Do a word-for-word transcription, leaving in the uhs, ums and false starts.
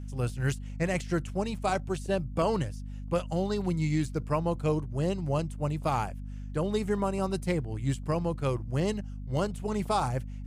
listeners an extra twenty-five percent bonus, but only when you use the promo code W I N one twenty-five. Don't leave your money on the table. Use promo code W I N one twenty-five